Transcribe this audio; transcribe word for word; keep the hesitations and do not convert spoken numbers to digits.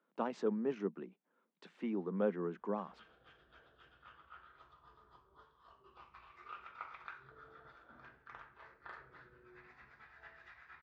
die so miserably to feel the murderer's grasp.